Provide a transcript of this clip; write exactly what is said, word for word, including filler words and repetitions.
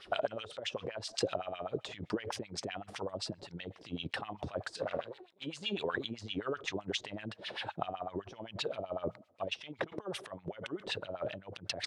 uh, another special guest uh, to break things down for us and to make the complex uh, easy or easier to understand. Uh, we're joined uh, by Shane Cooper from WebRoot, uh, an open text